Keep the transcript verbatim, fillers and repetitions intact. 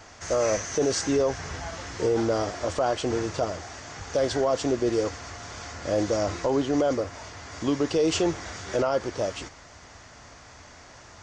uh, thin as steel in uh, a fraction of the time. Thanks for watching the video, and uh, always remember, lubrication and eye protection.